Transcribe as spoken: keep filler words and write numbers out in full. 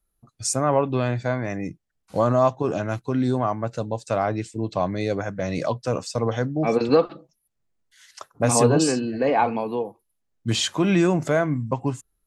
بس انا برضو يعني فاهم يعني. وانا اكل انا كل يوم عامه بفطر عادي فول وطعميه، بحب يعني اكتر افطار بحبه اه فطار. بالظبط، ما بس هو ده اللي بص لايق على يعني الموضوع. مش كل يوم فاهم باكل